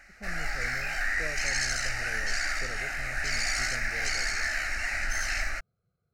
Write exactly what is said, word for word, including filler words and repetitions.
साननिफ्रायनो